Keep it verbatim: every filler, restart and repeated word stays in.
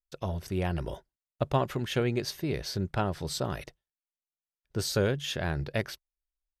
of the animal, apart from showing its fierce and powerful side. The search and exploration